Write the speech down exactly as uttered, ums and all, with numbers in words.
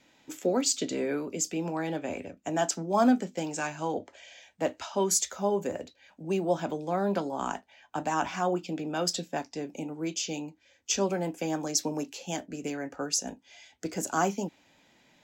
forced to do is be more innovative. And that's one of the things I hope that post-COVID, we will have learned a lot about how we can be most effective in reaching children and families when we can't be there in person. Because I think